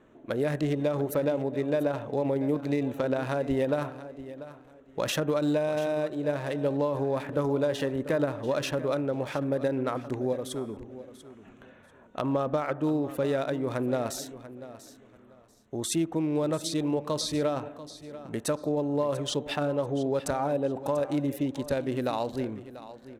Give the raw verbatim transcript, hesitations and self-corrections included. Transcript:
من يهده الله فلا مضل له ومن يضلل فلا هادي له وأشهد أن لا إله إلا الله وحده لا شريك له وأشهد أن محمدا عبده ورسوله أما بعد فيا أيها الناس أوصيكم ونفسي المقصرة بتقوى الله سبحانه وتعالى القائل في كتابه العظيم